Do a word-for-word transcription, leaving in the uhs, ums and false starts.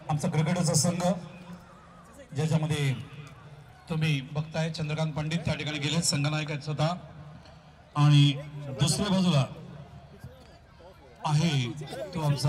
आमचा क्रिकेटचा संघ ज्याच्यामध्ये तुम्ही बघताय चंद्रकांत पंडित त्या ठिकाणी गेले, संघनायक आहेत स्वतः, आणि दुसऱ्या बाजूला आहे तो आमचा